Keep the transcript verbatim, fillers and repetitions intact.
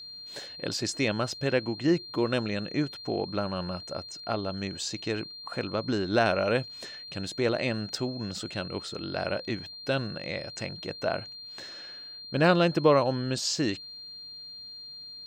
El Sistemas pedagogik går nämligen ut på bland annat att alla musiker själva blir lärare. Kan du spela en ton så kan du också lära ut den, är tänket där. Men det handlar inte bara om musik.